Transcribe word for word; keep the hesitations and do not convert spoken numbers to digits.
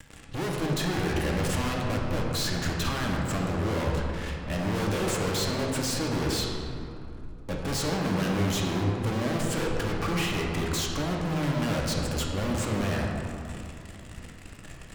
You have been tutored and refined by books since retirement from the world, and you are therefore somewhat fastidious. But this only renders you the more fit to appreciate the extraordinary merits of this wonderful man.